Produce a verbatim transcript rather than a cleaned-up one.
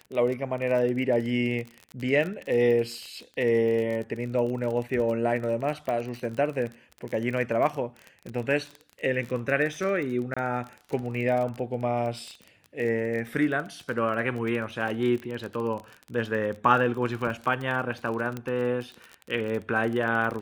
la única manera de vivir allí bien es eh, teniendo algún negocio online o demás para sustentarte, porque allí no hay trabajo. Entonces, el encontrar eso y una comunidad un poco más eh, freelance, pero la verdad que muy bien. O sea, allí tienes de todo, desde pádel como si fuera España, restaurantes, eh, playa,